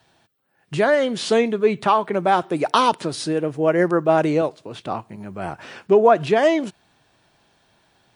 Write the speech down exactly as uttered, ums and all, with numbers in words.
James seemed to be talking about the opposite of what everybody else was talking about. But what James